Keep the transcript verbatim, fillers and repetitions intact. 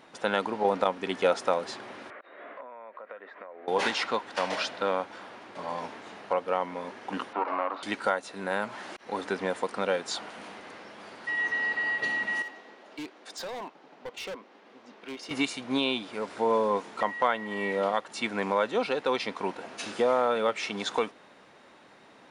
Остальная группа вон там вдалеке осталась. Катались на лодочках, потому что э, программа культурно-развлекательная. Ой, вот эта мне фотка нравится. И в целом, вообще, провести десять дней в компании активной молодежи — это очень круто. Я вообще нисколько